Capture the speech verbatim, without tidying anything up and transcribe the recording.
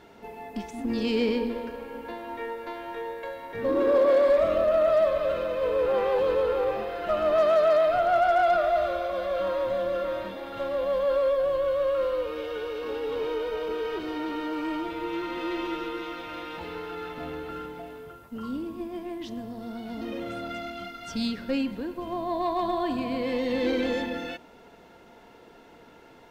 И в снег нежность тихой бывает.